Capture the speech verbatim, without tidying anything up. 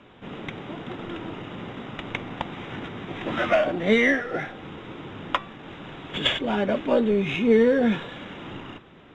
Around here. Just slide up under here.